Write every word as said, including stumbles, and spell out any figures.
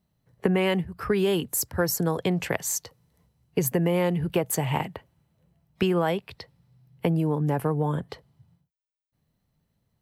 The man who creates personal interest is the man who gets ahead. Be liked, and you will never want.